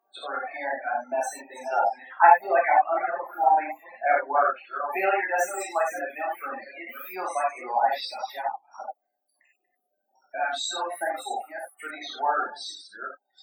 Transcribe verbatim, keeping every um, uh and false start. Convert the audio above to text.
sort of parent kind of messing things up. I feel like I'm underperforming at work. Failure doesn't seem like an event for me. It feels like a lifestyle. And I'm so thankful for these words.